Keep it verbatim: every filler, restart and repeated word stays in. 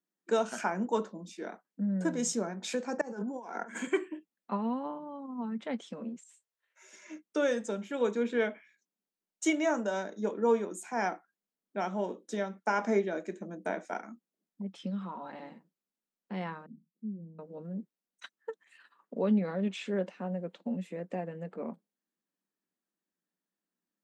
个韩国同学，嗯，特别喜欢吃他带的木耳。哦，这挺有意思。对，总之我就是尽量的有肉有菜，然后这样搭配着给他们带饭。还挺好哎。哎呀，嗯，我们我女儿就吃了她那个同学带的那个